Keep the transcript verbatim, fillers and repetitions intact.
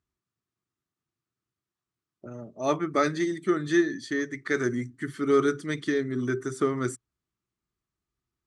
Aaa, abi bence ilk önce şeye dikkat et. İlk küfür öğretme ki millete sövmesin.